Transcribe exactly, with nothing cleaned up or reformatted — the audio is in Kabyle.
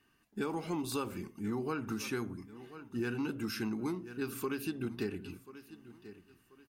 Iruḥ umẓabi, yuɣal-d ucawi, yerna-d ucenwi, iḍfer-it-id utergi.